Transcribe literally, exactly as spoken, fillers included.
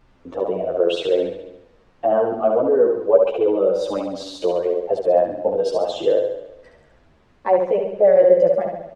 until the anniversary. And I wonder what Kayla Swain's story has been over this last year. I think there are the different